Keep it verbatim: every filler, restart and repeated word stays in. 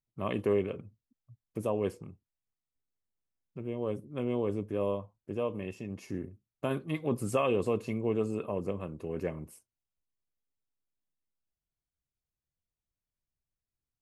然后一堆人，不知道为什么。那边我也那边我也是比较比较没兴趣，但因我只知道有时候经过就是哦人很多这样子。